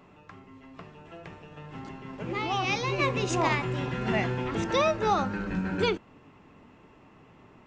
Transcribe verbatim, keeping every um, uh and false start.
Елена Вишкати. Ναι. Αυτό εδώ.